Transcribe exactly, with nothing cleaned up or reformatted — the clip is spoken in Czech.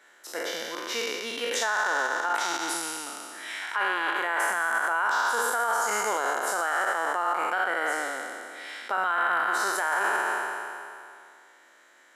Bezpečně určit díky přátelům a příbuzným. A její krásná tvář se stala symbolem celého alba Květa Terezíny. Památníku se záhy